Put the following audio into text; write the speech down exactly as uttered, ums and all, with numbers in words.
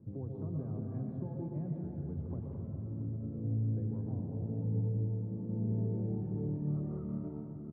for sundown and saw the answer to his question. They were home.